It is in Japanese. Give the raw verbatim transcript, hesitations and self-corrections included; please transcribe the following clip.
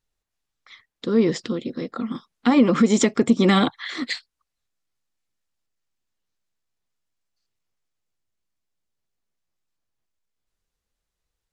どういうストーリーがいいかな。愛の不時着的な。